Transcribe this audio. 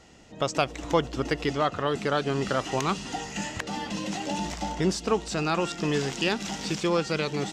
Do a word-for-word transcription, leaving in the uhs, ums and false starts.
Поставки входят вот такие два коробки радиомикрофона. Инструкция на русском языке. Сетевое зарядное устройство.